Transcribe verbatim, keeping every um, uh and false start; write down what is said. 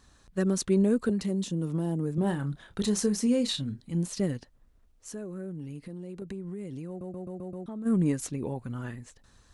There must be no contention of man with man, but association instead. So only can labour be really or harmoniously organised.